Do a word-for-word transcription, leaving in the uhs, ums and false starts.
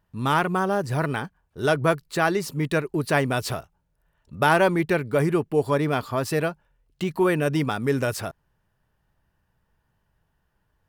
मार्माला झरना लगभग चालिस मिटर उचाइमा छ, बाह्र मिटर गहिरो पोखरीमा खसेर टिकोय नदीमा मिल्दछ।